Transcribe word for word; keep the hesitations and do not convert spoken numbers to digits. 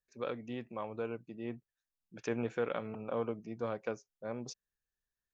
تبقى جديد مع مدرب جديد، بتبني فرقة من أول وجديد وهكذا، فاهم؟ بس